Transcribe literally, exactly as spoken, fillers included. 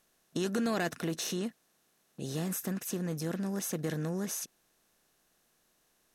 «Игнор отключи!» Я инстинктивно дернулась, обернулась